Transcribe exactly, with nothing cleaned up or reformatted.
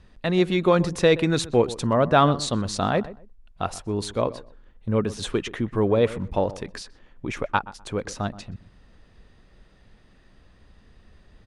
"Any of you going to take in the sports tomorrow down at Summerside?" asked Will Scott, in order to switch Cooper away from politics, which were apt to excite him.